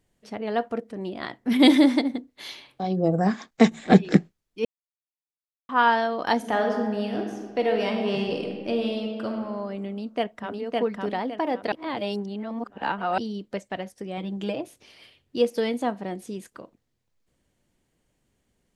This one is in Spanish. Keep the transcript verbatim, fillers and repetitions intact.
Echaría la oportunidad. Ay, ¿verdad? Sí. He viajado a Estados Unidos, pero viajé eh, como en un intercambio cultural para trabajar en Gino, trabajaba y pues para estudiar inglés y estuve en San Francisco.